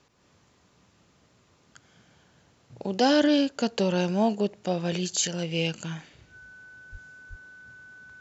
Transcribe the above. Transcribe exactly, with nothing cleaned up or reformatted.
удары которые могут повалить человека